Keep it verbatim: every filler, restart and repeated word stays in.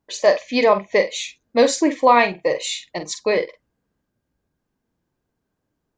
that feed on fish, mostly flying fish, and squid.